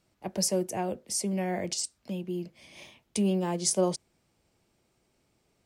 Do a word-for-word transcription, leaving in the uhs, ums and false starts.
episodes out sooner, or just maybe doing uh, just little